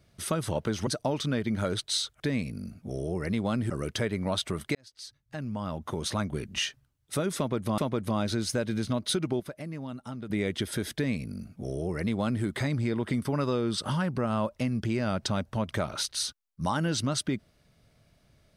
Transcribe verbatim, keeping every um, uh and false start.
Fofop is alternating hosts, Dean, or anyone who has a rotating roster of guests and mild coarse language. Fofop advi advises that it is not suitable for anyone under the age of fifteen, or anyone who came here looking for one of those highbrow N P R-type podcasts. Minors must be